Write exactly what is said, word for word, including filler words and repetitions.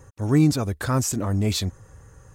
Marines are the constant our nation